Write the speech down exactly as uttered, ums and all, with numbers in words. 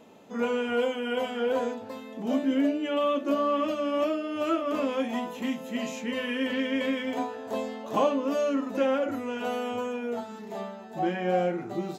Bu dünyada iki kişi kalır derler, meğer hız